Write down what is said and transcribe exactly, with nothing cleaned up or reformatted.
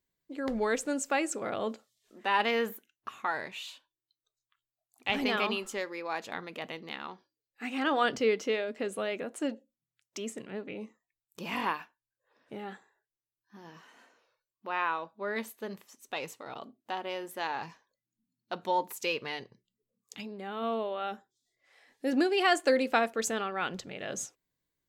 You're worse than Spice World. That is harsh. I, I think know. I need to rewatch Armageddon now. I kind of want to, too, because, like, that's a decent movie. Yeah. Yeah. Wow. Worse than Spice World. That is uh, a bold statement. I know. This movie has thirty-five percent on Rotten Tomatoes.